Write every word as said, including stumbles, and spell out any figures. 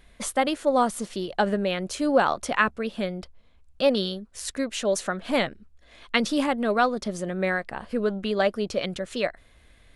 study philosophy of the man too well to apprehend any scruples from him, and he had no relatives in America who would be likely to interfere.